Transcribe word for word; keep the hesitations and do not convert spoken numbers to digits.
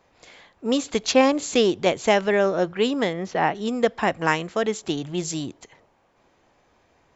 Mister Chan said that several agreements are in the pipeline for the state visit